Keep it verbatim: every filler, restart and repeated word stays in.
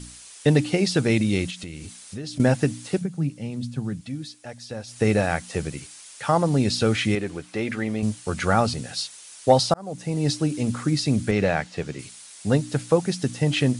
In the case of A D H D, this method typically aims to reduce excess theta activity, commonly associated with daydreaming or drowsiness, while simultaneously increasing beta activity, linked to focused attention